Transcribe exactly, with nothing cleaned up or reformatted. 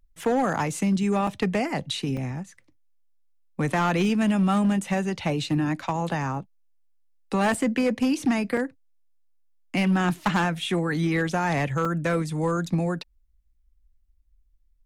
"Before I send you off to bed?" she asked. Without even a moment's hesitation, I called out, "Blessed be a peacemaker." In my five short years, I had heard those words more times